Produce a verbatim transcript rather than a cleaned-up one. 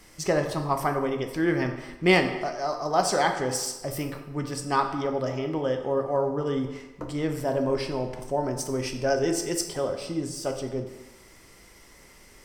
He's got to somehow find a way to get through to him. Man, a, a lesser actress, I think, would just not be able to handle it or, or really give that emotional performance the way she does. It's it's killer. She is such a good